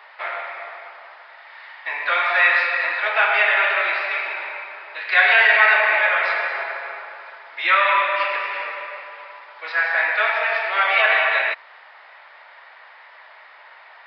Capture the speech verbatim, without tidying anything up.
Entonces entró también el otro discípulo, el que había llegado primero al sepulcro. Vio y creció, pues hasta entonces no habían entendido.